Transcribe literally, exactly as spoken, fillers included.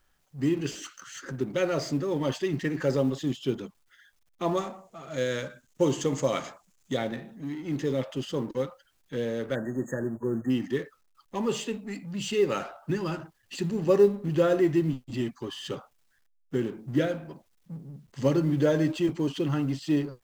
Benim de sık- sıkıldım. Ben aslında o maçta Inter'in kazanmasını istiyordum. Ama e, pozisyon faul. Yani e, Inter'in attığı son gol e, bence geçerli bir gol değildi. Ama işte bir, bir şey var. Ne var? İşte bu VAR'ın müdahale edemeyeceği pozisyon. Böyle yani VAR'ın müdahale edeceği pozisyon hangisi?